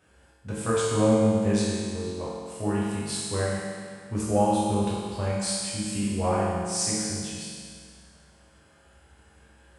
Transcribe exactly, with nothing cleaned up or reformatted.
The first dwelling we visited was about forty feet square, with walls built of planks two feet wide and six inches